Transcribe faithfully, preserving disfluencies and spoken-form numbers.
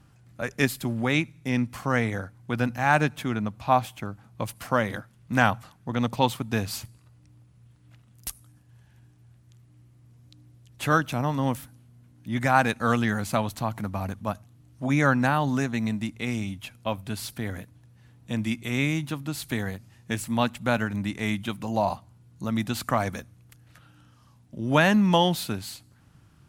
uh, is to wait in prayer with an attitude and a posture of prayer. Now, we're going to close with this. Church, I don't know if you got it earlier as I was talking about it, but we are now living in the age of the Spirit. And the age of the Spirit is much better than the age of the law. Let me describe it. When Moses